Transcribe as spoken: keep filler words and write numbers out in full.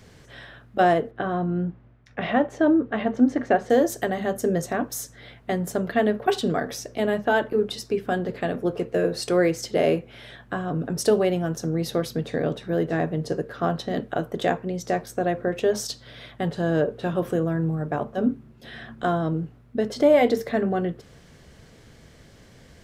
But um, I had some I had some successes, and I had some mishaps and some kind of question marks, and I thought it would just be fun to kind of look at those stories today. Um, I'm still waiting on some resource material to really dive into the content of the Japanese decks that I purchased and to, to hopefully learn more about them. Um, but today I just kind of wanted to